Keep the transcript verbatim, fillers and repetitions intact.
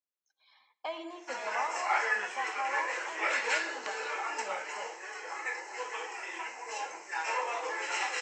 Ayen i teḍra di Saḥara am wayt.